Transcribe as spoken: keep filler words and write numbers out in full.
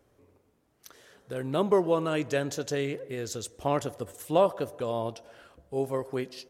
Their number one identity is as part of the flock of God over which